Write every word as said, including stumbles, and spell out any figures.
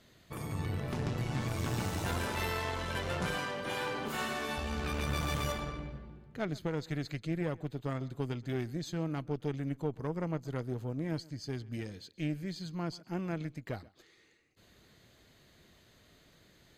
Καλησπέρα κυρίες και κύριοι, ακούτε το αναλυτικό δελτίο ειδήσεων από το ελληνικό πρόγραμμα της ραδιοφωνίας της ες μπι ες. Οι ειδήσεις μας αναλυτικά.